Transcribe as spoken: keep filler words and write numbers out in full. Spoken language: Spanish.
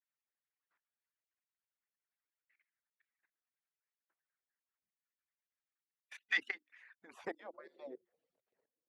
Sí, en serio, pues,